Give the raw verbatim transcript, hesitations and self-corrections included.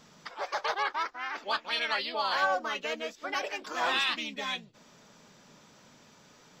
What planet are you on? Oh my goodness, we're not even close to being done.